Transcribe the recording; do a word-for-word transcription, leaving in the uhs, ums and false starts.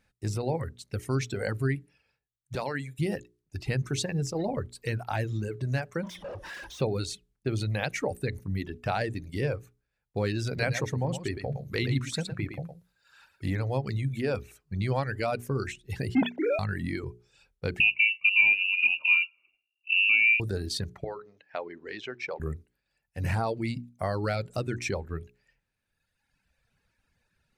is the Lord's. The first of every dollar you get, the ten percent is the Lord's. And I lived in that principle. So it was, it was a natural thing for me to tithe and give. Boy, it isn't natural, natural for most, most people, people, eighty percent of people. people. But you know what? When you give, when you honor God first, He honor you. But that it's important how we raise our children and how we are around other children.